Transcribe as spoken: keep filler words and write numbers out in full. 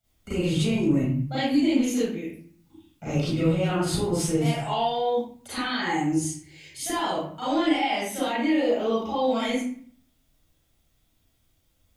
think it's genuine. Like, you think we stupid? Hey, keep your head on the swivel, sis. At all times. So, I want to ask, so I did a, a little poll on